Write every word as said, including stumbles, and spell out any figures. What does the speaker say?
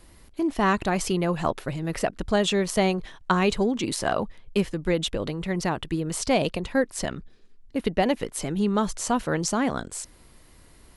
In fact, I see no help for him except the pleasure of saying, "I told you so," if the bridge building turns out to be a mistake and hurts him. If it benefits him, he must suffer in silence.